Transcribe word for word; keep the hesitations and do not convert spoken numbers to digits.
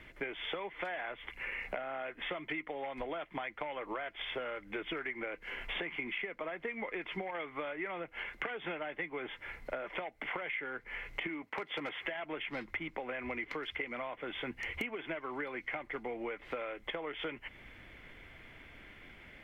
this so fast. Uh, some people on the left might call it rats uh, deserting the sinking ship, but I think it's more of, uh, you know, the president, I think, was uh, felt pressure to put some establishment people in when he first came in office, and he was never really comfortable with uh, Tillerson.